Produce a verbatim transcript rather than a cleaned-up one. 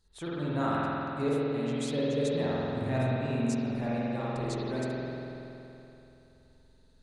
Certainly not, if, as you said just now, you have the means of having Dantes arrested.